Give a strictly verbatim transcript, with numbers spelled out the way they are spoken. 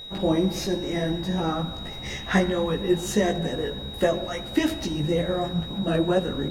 points, and, and uh, I know it, it said that it felt like fifty there on my weather report.